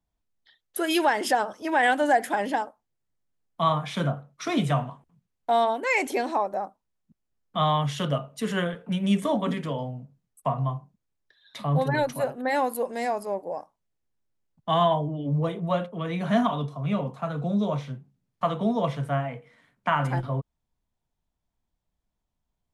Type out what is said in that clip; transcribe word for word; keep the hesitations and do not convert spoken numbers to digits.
坐一晚上，一晚上都在船上。啊，是的，睡一觉嘛。哦，那也挺好的。啊，是的，就是你你坐过这种船吗？长我没有坐，途的船？没有坐，没有坐过。哦，我我我我一个很好的朋友，他的工作是他的工作是在大连船。和